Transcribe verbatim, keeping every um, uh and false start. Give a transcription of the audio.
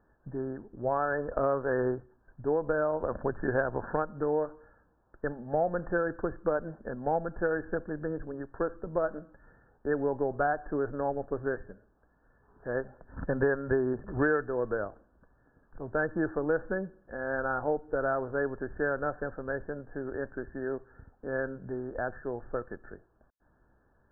the wiring of a doorbell, of which you have a front door, a momentary push button, and momentary simply means when you push the button, it will go back to its normal position. Okay? And then the rear doorbell. So thank you for listening, and I hope that I was able to share enough information to interest you in the actual circuitry.